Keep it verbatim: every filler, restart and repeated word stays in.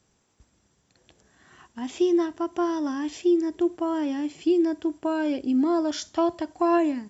афина попала афина тупая афина тупая и мало что такое